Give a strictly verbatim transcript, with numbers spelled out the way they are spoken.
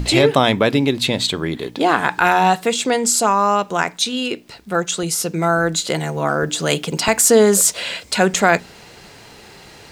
headline, but I didn't get a chance to read it. Yeah. Uh, fishermen saw a black Jeep virtually submerged in a large lake in Texas. Tow truck